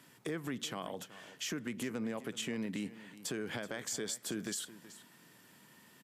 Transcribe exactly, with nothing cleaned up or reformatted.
Every child should be given the opportunity to have access to this